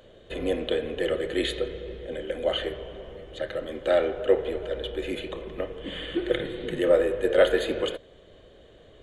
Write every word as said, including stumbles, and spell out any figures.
Nacimiento entero de Cristo, en el lenguaje sacramental propio, tan específico, ¿no? que, que lleva de, detrás de sí pues